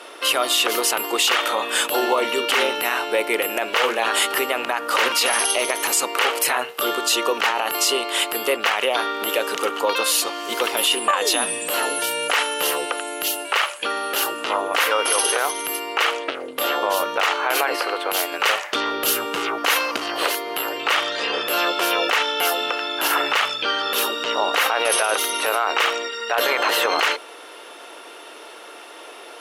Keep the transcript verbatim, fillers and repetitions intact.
현실로 삼고 싶어 오월 육일 나 왜 그래 난 몰라 그냥 막 혼자 애가 타서 폭탄 불 붙이고 말았지 근데 말야 네가 그걸 꺼줬어 이거 현실 맞아? 어 여, 여보세요? 어 나 할 말 있어서 전화했는데 어 아니야 나 있잖아 나중에 다시 전화